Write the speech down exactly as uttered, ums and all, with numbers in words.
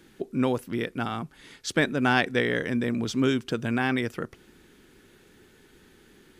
North Vietnam, spent the night there, and then was moved to the ninetieth Republic.